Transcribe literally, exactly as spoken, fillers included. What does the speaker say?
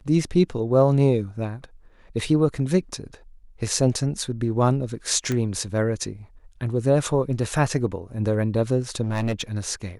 These people well knew that, if he were convicted, his sentence would be one of extreme severity, and were therefore indefatigable in their endeavours to manage an escape.